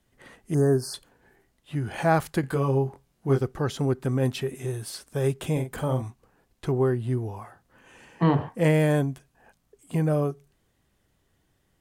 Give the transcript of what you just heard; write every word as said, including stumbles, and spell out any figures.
is you have to go where the person with dementia is. They can't come to where you are. Mm. And, you know,